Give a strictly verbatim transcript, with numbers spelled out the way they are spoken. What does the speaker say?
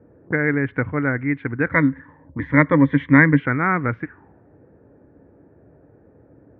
כאלה שאתה יכול להגיד שבדרך כלל משרד טוב עושה שניים בשנה, ועשית